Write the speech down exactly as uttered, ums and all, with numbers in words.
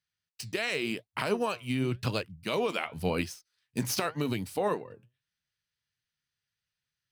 Today, I want you to let go of that voice and start moving forward.